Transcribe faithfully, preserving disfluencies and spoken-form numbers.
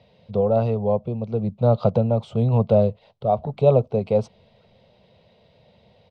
दौड़ा है वहाँ पे मतलब इतना खतरनाक स्विंग होता है। तो आपको क्या लगता है कैसे?